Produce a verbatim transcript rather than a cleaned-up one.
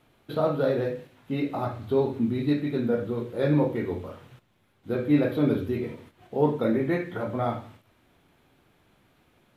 साफ जाहिर है कि जो बीजेपी के अंदर जो एन मौके के ऊपर जबकि इलेक्शन नज़दीक है और कैंडिडेट अपना